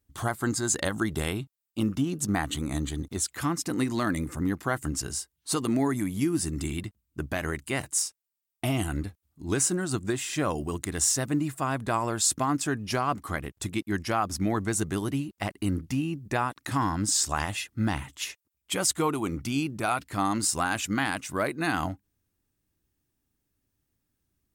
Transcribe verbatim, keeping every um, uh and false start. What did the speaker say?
Preferences every day? Indeed's matching engine is constantly learning from your preferences, so the more you use Indeed, the better it gets. And listeners of this show will get a seventy-five dollars sponsored job credit to get your jobs more visibility at Indeed.com slash match. Just go to Indeed.com slash match right now.